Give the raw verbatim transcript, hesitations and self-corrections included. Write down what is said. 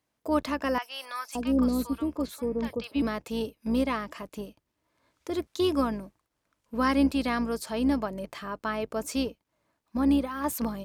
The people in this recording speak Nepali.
कोठाका लागि नजिकैको सोरुमको सुन्दर टिभीमाथि मेरा आँखा थिए, तर के गर्नु, वारेन्टी राम्रो छैन भन्ने थाहा पाएपछि म निराश भएँ।